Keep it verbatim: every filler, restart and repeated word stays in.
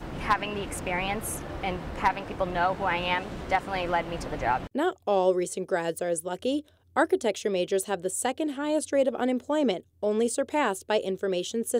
Having the experience and having people know who I am definitely led me to the job. Not all recent grads are as lucky. Architecture majors have the second highest rate of unemployment, only surpassed by information systems.